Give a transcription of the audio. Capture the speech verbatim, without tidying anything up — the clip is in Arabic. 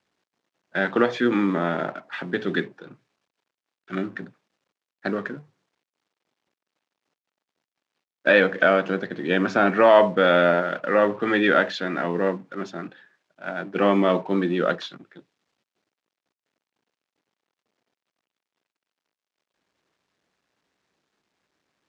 آآ كل واحد فيهم آه، حبيته جدًا، تمام كده، حلوة كده؟ أيوه ك آه تلاتة كاتيجو يعني مثلًا رعب آه، رعب كوميدي وأكشن أو رعب مثلًا آآ دراما وكوميدي وأكشن كده.